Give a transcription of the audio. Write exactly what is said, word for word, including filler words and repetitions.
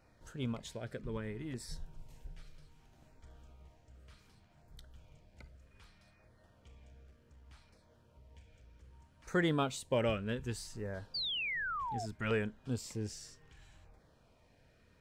pretty much like it the way it is. Pretty much spot on. This, yeah, this is brilliant. This is